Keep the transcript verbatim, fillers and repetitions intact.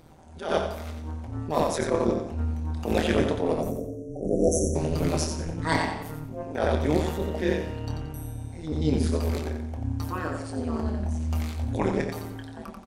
じゃあまあせっかくこんな広いところだと思いますね。はい。あと洋服っていいんですかこれで？これは普通に戻ります。これで。